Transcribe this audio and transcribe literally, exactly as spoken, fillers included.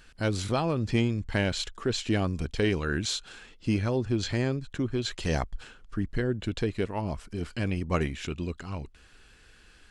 As Valentine passed Christian the tailor's, he held his hand to his cap, prepared to take it off if anybody should look out.